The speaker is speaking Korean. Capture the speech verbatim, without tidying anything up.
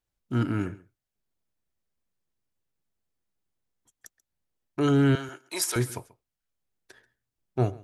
음음. 음 있어, 있어. 어.